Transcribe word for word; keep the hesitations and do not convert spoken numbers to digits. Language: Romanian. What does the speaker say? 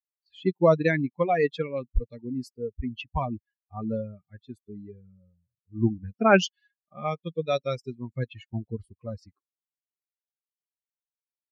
și cu Adrian Nicolae, celălalt protagonist principal al acestui lungmetraj. Totodată astăzi vom face și concursul clasic